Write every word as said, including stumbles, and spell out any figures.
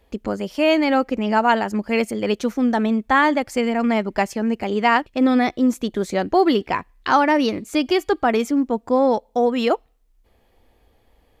tipos de género, que negaba a las mujeres el derecho fundamental de acceder a una educación de calidad en una institución pública. Ahora bien, sé que esto parece un poco obvio,